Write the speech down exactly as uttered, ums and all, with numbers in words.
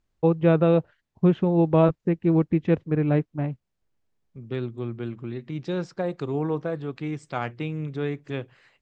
बहुत ज़्यादा खुश हूँ वो बात से कि वो टीचर्स मेरे लाइफ में आए। बिल्कुल बिल्कुल, ये टीचर्स का एक रोल होता है जो कि स्टार्टिंग जो एक